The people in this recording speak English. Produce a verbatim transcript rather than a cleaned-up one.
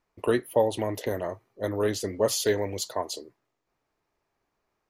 Great Falls, Montana, and raised in West Salem, Wisconsin.